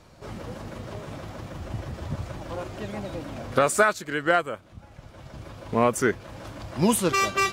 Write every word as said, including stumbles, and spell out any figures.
Красавчик, ребята. Молодцы. Мусорка.